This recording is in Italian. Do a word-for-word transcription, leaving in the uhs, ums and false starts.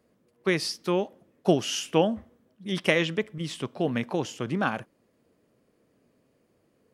questo costo, il cashback visto come costo di marketing